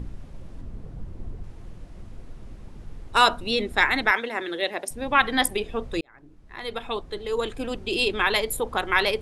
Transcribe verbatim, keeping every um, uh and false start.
اه بينفع، انا بعملها من غيرها، بس في بعض الناس بيحطوا يعني، انا بحط اللي هو الكيلو الدقيق، معلقه سكر، معلقه